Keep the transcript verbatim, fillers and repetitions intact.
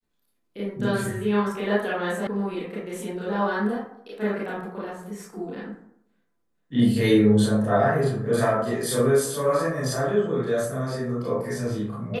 Entonces, digamos que la trama es como ir creciendo la banda, eh, pero que tampoco las descubran. Y que usan trajes, o o sea, que solo, es, solo hacen ensayos o ya están haciendo toques así como...